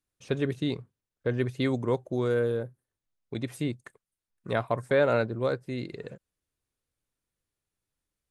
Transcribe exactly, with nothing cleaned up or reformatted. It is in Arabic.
شات جي بي تي شات جي بي تي وجروك و... وديب سيك. يعني حرفيا انا دلوقتي